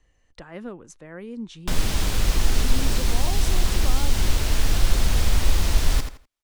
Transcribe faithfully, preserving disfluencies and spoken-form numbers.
Diva was very ingenious. She used all sorts of odds